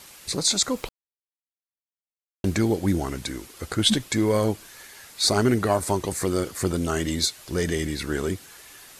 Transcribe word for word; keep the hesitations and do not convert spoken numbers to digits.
So let's just go play and do what we want to do. Acoustic duo, Simon and Garfunkel for the for the nineties, late eighties really.